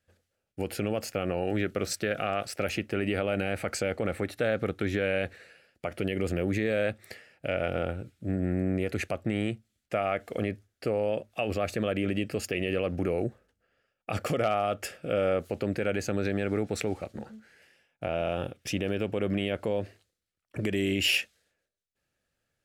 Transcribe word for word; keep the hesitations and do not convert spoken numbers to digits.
odsunovat stranou, že prostě a strašit ty lidi, hele ne, fakt se jako nefoťte, protože pak to někdo zneužije, je to špatný, tak oni to, a zvláště mladí lidi to stejně dělat budou, akorát potom ty rady samozřejmě nebudou poslouchat. No. Přijde mi to podobný, jako když